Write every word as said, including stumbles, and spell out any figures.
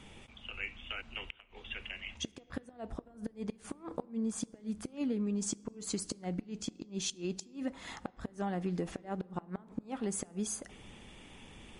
Ça va être ça, notre travaux cette année. Jusqu'à présent, la province donnait des fonds aux municipalités, les Municipal Sustainability Initiative. À présent, la ville de Falaise devra maintenir les services